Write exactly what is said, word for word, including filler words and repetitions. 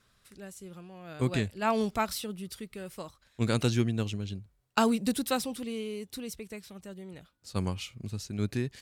Là, c'est vraiment... Euh, okay. ouais. Là, on part sur du truc euh, fort. Donc, interdit aux mineurs, j'imagine. Ah oui, de toute façon, tous les, tous les spectacles sont interdits aux mineurs. Ça marche, ça c'est noté.